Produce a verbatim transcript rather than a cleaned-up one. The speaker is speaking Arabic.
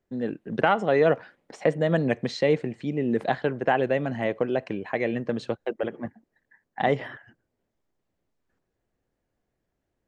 إن البتاعة صغيّرة، بس تحس دايمًا إنّك مش شايف الفيل اللي في آخر البتاع اللي دايمًا هياكل لك الحاجة اللي أنت مش واخد بالك منها. أيوه.